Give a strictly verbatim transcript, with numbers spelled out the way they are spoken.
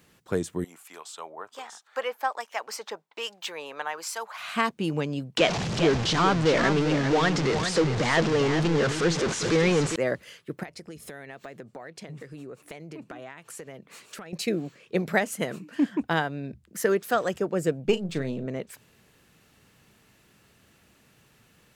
place where you feel so worthless. Yeah, but it felt like that was such a big dream, and I was so happy when you get your job there. I mean, you wanted it so badly, and even your first experience there, you're practically thrown out by the bartender who you offended by accident, trying to impress him. Um, so it felt like it was a big dream, and it